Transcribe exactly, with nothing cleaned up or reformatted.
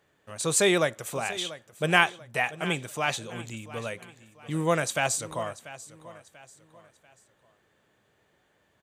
So say you're like the Flash, like the but not like that. I mean, the Flash is O D, but like you run as fast as a car.